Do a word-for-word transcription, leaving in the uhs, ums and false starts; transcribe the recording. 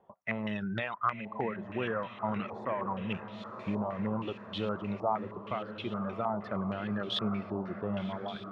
and now I'm in court as well on an assault on me. You know what I mean? I'm looking at the judge and as I look at the prosecutor and as I'm telling me, I ain't never seen these dudes a day in my life.